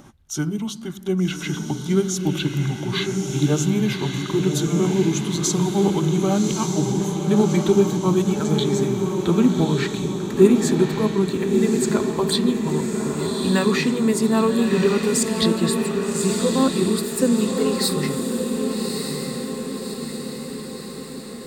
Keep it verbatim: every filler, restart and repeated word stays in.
Ceny rostly v téměř všech oddílech spotřebního koše. Výrazněji než obvykle do cenového růstu zasahovalo odívání a obuv nebo bytové vybavení a zařízení. To byly položky, kterých se dotkla protiepidemická opatření v Molokově i narušení mezinárodních dodavatelských řetězců. Zrychloval i růst cen některých služeb.